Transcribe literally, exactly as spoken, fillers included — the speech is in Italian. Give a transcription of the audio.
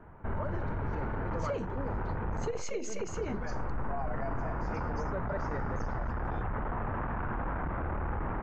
Ho detto così, sì. Sì, sì, sì, sì. No, ragazzi, sei comunque il presidente.